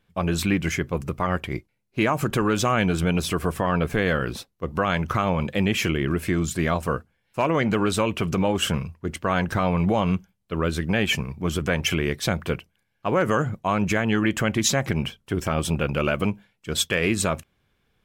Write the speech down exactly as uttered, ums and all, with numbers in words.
on his leadership of the party. He offered to resign as Minister for Foreign Affairs, but Brian Cowen initially refused the offer. Following the result of the motion, which Brian Cowen won, the resignation was eventually accepted. However, on January twenty-second, two thousand eleven, just days after